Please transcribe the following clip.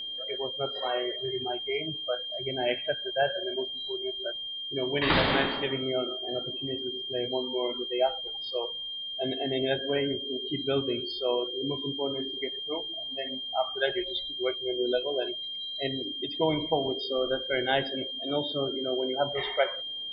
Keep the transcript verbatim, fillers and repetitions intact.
it was not my really my game, but again I accepted that, and the most important is that you know winning that match giving me an opportunity to play one more the day after. So and and in that way you can keep building. So the most important is to get through, and then after that you just keep working on your level, and and it's going forward. So that's very nice, and and also you know when you have those practices